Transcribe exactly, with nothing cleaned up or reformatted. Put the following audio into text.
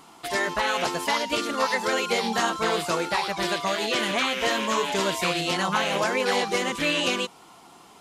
But the sanitation workers really didn't approve, so he packed up his accordion and had to move to a city in Ohio where he lived in a tree and he